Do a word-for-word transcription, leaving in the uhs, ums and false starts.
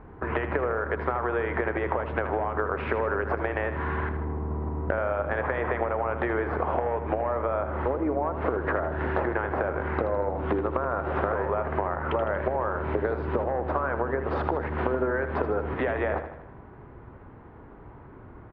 Particular, it's not really going to be a question of longer or shorter. It's a minute. Uh, and if anything, what I want to do is hold more of a... What do you want for a track? two ninety-seven. So do the math, right? So left more. Left right. more, because the whole time we're getting squished further into the... Yeah, yeah.